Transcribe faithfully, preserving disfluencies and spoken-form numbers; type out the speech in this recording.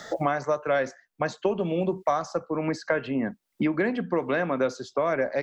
mais lá atrás. Mas todo mundo passa por uma escadinha. E o grande problema dessa história é